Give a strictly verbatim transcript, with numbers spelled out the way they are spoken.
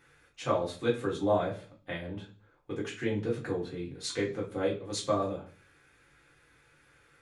Charles fled for his life and, with extreme difficulty, escaped the fate of his father.